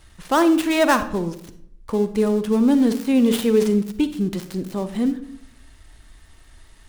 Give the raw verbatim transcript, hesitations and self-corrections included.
"A fine tree of apples," called the old woman as soon as she was in speaking distance of him.